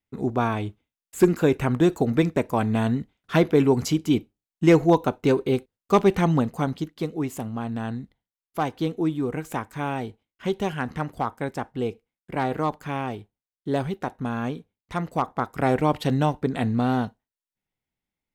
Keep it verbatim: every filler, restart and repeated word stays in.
อุบายซึ่งเคยทำด้วยคงเบ้งแต่ก่อนนั้นให้ไปลวงชี้จิตเลียวหัวกับเตียวเอ็กก็ไปทำเหมือนความคิดเกียงอุยสั่งมานั้นฝ่ายเกียงอุยอยู่รักษาค่ายให้ทหารทำขวากกระจับเหล็กรายรอบค่ายแล้วให้ตัดไม้ทำขวากปักรายรอบชั้นนอกเป็นอันมาก